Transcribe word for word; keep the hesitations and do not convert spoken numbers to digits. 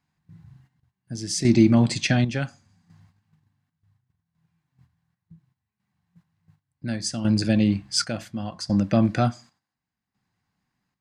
as a C D multi-changer. No signs of any scuff marks on the bumper.